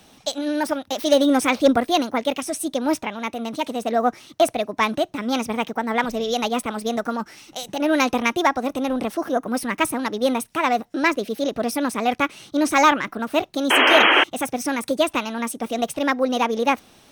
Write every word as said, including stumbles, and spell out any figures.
eh, no son eh, fidedignos al cien por cien. En cualquier caso, sí que muestran una tendencia que desde luego es preocupante. También es verdad que cuando hablamos de vivienda ya estamos viendo cómo eh, tener una alternativa, poder tener un refugio, como es una casa, una vivienda, es cada vez más difícil, y por eso nos alerta y nos alarma conocer que ni siquiera esas personas que ya están en una situación de extrema vulnerabilidad